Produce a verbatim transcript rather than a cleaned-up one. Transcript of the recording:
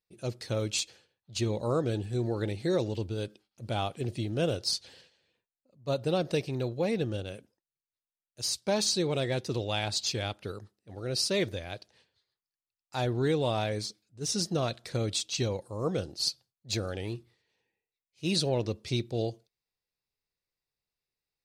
of Coach Joe Ehrmann, whom we're going to hear a little bit about in a few minutes. But then I'm thinking, no, wait a minute, especially when I got to the last chapter, and we're going to save that, I realized this is not Coach Joe Ehrmann's journey. He's one of the people